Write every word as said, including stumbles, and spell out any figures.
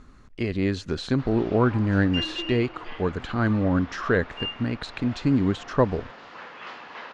It is the simple, ordinary mistake or the time-worn trick that makes continuous trouble.